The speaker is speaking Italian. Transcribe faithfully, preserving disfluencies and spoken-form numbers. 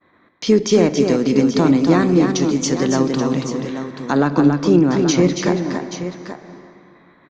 Più tiepido diventò negli anni il giudizio dell'autore, alla continua ricerca